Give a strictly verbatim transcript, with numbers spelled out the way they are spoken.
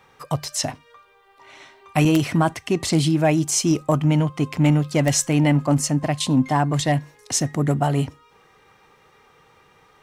k otce. A jejich matky, přežívající od minuty k minutě ve stejném koncentračním táboře, se podobaly